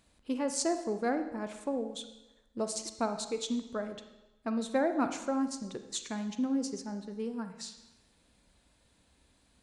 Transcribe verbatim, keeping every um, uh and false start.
He had several very bad falls, lost his baskets and bread, and was very much frightened at the strange noises under the ice.